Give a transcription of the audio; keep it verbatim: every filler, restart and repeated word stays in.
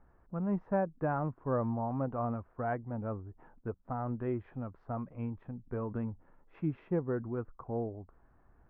When they sat down for a moment on a fragment of the foundation of some ancient building, she shivered with cold.